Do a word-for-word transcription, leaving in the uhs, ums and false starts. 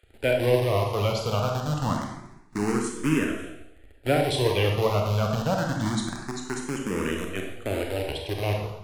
That rolled off for less than one hundred twenty. Yours, B F. That will sort therefore having nothing better to do is fix Christmas loading if the product is too loud.